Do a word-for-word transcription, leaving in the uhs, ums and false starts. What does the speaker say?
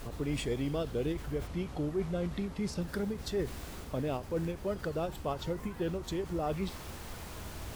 આપણી શેરીમાં દરેક વ્યક્તિ કોવિડ નાઇન્ટીનથી સંક્રમિત છે અને આપણને પણ કદાચ પાછળથી તેનો ચેપ લાગી